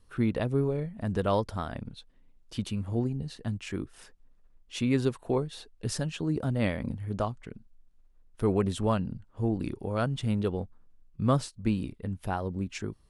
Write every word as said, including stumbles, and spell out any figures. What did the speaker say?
freed everywhere and at all times, teaching holiness and truth. She is, of course, essentially unerring in her doctrine, for what is one, holy or unchangeable, must be infallibly true.